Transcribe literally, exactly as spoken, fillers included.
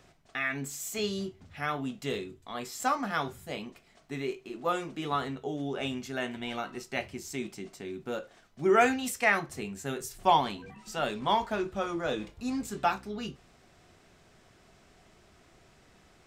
and see how we do. I somehow think that it, it won't be like an all angel enemy like this deck is suited to, but we're only scouting, so it's fine. So, Marco Po Road, into battle we